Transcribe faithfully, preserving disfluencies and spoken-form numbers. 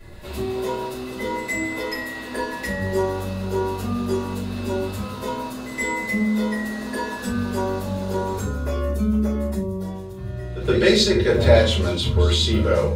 The basic attachments for SIBO